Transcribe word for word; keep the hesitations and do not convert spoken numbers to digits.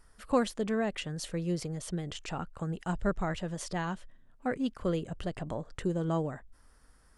Of course, the directions for using a cement chuck on the upper part of a staff are equally applicable to the lower.